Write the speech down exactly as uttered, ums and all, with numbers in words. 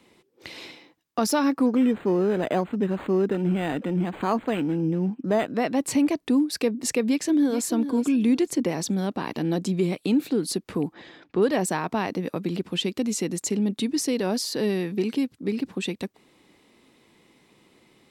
Og så har Google jo fået, eller Alphabet har fået den her, den her fagforening nu. Hvad, hvad, hvad tænker du? Skal, skal virksomheder, virksomheder som Google lytte til deres medarbejdere, når de vil have indflydelse på både deres arbejde og hvilke projekter de sættes til, men dybest set også, øh, hvilke, hvilke projekter